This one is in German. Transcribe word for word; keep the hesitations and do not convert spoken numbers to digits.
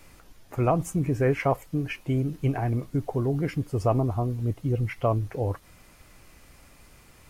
Pflanzengesellschaften stehen in einem ökologischen Zusammenhang mit ihrem Standort.